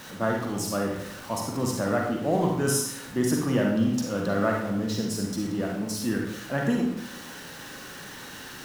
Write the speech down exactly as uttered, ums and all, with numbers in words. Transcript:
vehicles by hospitals directly. All of this basically emit uh, direct emissions into the atmosphere. And I think